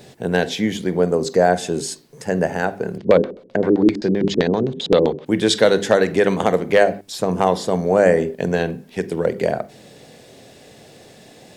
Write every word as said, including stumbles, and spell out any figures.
And that's usually when those gashes tend to happen. But every week's a new challenge. So we just got to try to get them out of a gap somehow, some way, and then hit the right gap.